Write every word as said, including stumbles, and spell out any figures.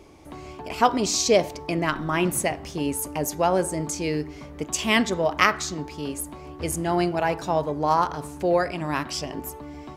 It helped me shift in that mindset piece as well as into the tangible action piece is knowing what I call the law of four interactions.